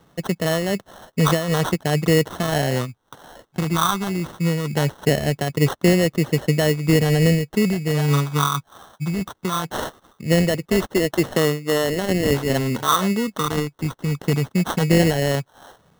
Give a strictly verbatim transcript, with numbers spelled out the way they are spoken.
Sekretariat Gesellschaft Agressal. Predlagali smo, da se ta prispevek, ki se sedaj zbira, nameni tudi delno za brezplač, vendar tisti, ki se v najnižjem rangu, torej tistim, ki resnično delajo